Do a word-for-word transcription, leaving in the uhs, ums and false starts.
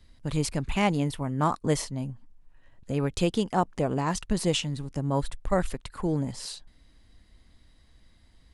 But his companions were not listening. They were taking up their last positions with the most perfect coolness.